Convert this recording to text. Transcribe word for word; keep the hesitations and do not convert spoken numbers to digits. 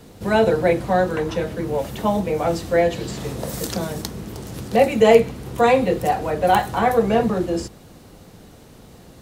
Brother, Ray Carver, and Jeffrey Wolf told me when I was a graduate student at the time. Maybe they framed it that way, but I, I remember this